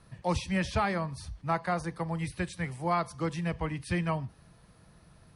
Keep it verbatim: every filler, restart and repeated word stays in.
ośmieszając nakazy komunistycznych władz, godzinę policyjną